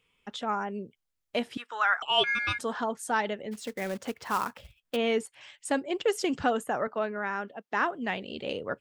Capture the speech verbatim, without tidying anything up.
touch on if people are on the mental health side of Instagram and TikTok is some interesting posts that were going around about nine eight eight where